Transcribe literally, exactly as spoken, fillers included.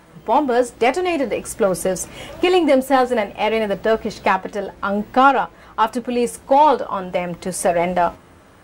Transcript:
Bombers detonated explosives, killing themselves in an area in the Turkish capital Ankara after police called on them to surrender.